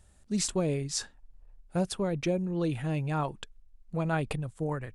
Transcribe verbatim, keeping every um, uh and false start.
Leastways, that's where I generally hang out when I can afford it.